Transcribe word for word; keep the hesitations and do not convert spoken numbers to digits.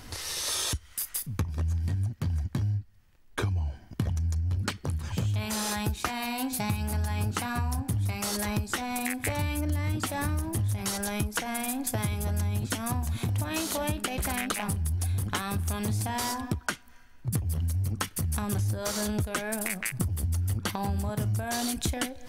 Come on. Shang-a-lang, shang, shang-a-lang, shang, shang-a-lang, shang, shang-a-lang, shang, shang-a-lang, shang, shang-a-lang, shang, twang, twang, they tang, tang. I'm from the south, I'm a southern girl, home of the burning church.